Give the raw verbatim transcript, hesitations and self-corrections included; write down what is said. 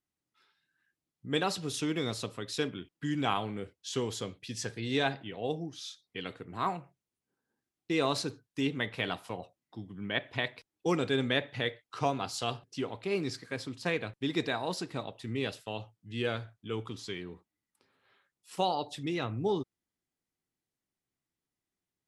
Men også på søgninger som for eksempel bynavne, såsom pizzeria i Aarhus eller København. Det er også det, man kalder for Google Map Pack. Under denne Map Pack kommer så de organiske resultater, hvilket der også kan optimeres for via Local S E O. For at optimere mod